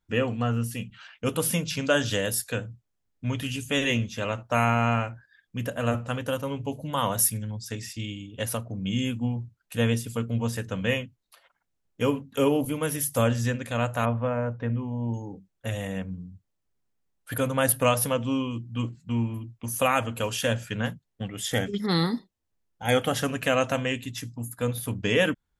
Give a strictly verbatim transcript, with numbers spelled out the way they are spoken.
Entendeu? Mas assim, eu tô sentindo a Jéssica muito diferente. Ela tá, me tra- ela tá me tratando um pouco mal, assim. Eu não sei se é só comigo. Queria ver se foi com você também. Eu, eu ouvi umas histórias dizendo que ela tava tendo, é, ficando mais próxima do, do, do, do Flávio, que é o chefe, né? Um dos chefes. Uhum. Aí eu tô achando que ela tá meio que, tipo, ficando soberba.